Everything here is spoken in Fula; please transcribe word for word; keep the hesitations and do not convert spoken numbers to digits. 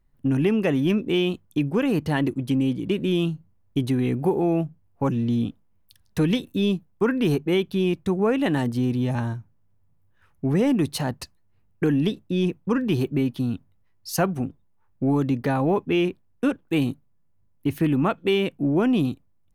no limgal yimɓe e gure hitaande ujineeje ɗiɗi e joweego'o holli. To liƴƴi ɓurdi heɓeeki to woyla Najeriya. Weendu Chad ɗon liƴƴi ɓurdi heɓeeki sabu woodi gaawooɓe ɗuuɗɓe e felu maɓɓe woni